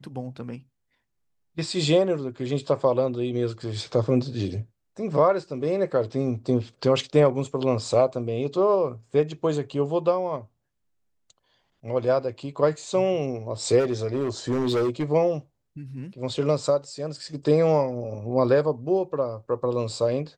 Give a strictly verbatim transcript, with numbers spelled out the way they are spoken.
bom também. Esse gênero que a gente tá falando aí mesmo, que você tá falando de. Tem vários também, né, cara? Tem, tem, tem, eu acho que tem alguns pra lançar também. Eu tô. Até depois aqui eu vou dar uma, uma olhada aqui, quais que são as séries ali, os filmes aí que vão, Uhum. que vão ser lançados esse ano, que tem uma, uma leva boa pra, pra, pra lançar ainda.